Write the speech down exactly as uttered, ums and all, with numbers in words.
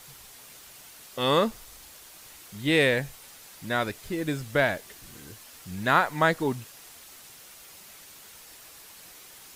Uh? Yeah. Now the kid is back. Not Michael